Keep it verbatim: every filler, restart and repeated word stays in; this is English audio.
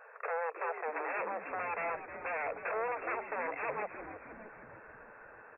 Communications and Atlas, communication and Atlas.